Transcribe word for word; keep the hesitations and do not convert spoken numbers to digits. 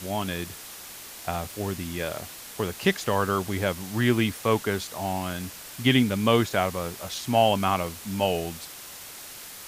wanted uh, for the uh, for the Kickstarter. We have really focused on getting the most out of a, a small amount of molds.